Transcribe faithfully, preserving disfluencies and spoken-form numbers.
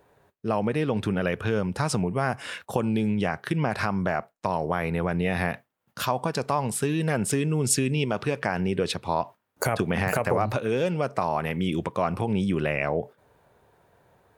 เราไม่ได้ลงทุนอะไรเพิ่มถ้าสมมุติว่าคนนึงอยากขึ้นมาทำแบบต่อวัยในวันนี้ฮะเขาก็จะต้องซื้อนั่นซื้อนู่นซื้อนี่มาเพื่อการนี้โดยเฉพาะถูกไหมฮะแต่ว่าเผอิญว่าต่อเนี่ยมีอุปกรณ์พวกนี้อยู่แล้ว